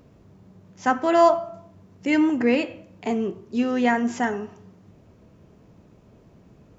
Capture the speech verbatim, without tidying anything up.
Sapporo Film Grade and Eu Yan Sang